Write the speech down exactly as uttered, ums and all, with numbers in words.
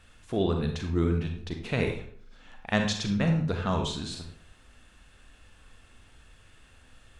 fallen into ruin and decay, and to mend the houses